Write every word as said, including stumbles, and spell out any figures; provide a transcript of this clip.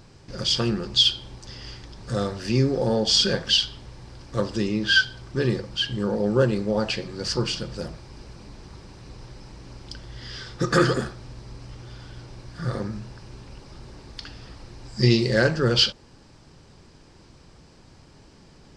assignments. Uh, view all six of these videos. You're already watching the first of them. um, the address